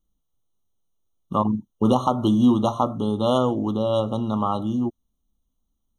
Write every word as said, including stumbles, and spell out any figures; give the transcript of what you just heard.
نعم. وده حب دي وده حب ده وده غنى مع دي.